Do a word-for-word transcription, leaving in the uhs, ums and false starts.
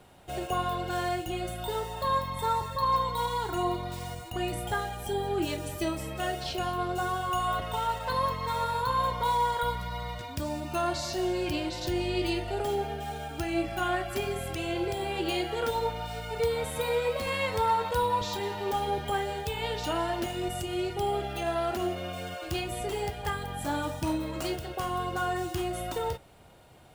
Тривала есть танца поворот, мы станцуем все сначала, а потом наоборот. Ну-ка шире, шире круг, выходи смелее, друг, веселей в ладоши хлопай, не жалей сегодня рук. Если танца будет мало,